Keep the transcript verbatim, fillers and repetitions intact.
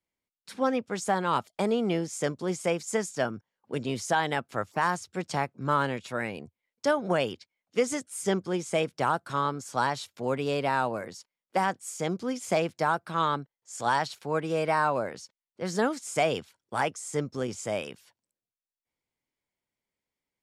twenty percent off any new Simply Safe system when you sign up for Fast Protect monitoring. Don't wait. Visit simplysafe.com slash 48 hours. That's simplysafe.com slash 48 hours. There's no safe like Simply Safe.